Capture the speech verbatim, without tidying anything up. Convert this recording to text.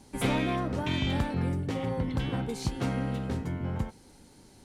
空はタグも眩しい